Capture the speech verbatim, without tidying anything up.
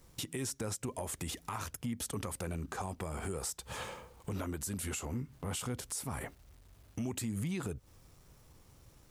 ist, dass du auf dich Acht gibst und auf deinen Körper hörst. Und damit sind wir schon bei Schritt zwei. Motiviere